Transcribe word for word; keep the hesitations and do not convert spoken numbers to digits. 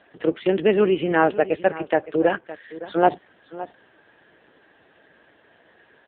Les construccions més originals d'aquesta arquitectura són les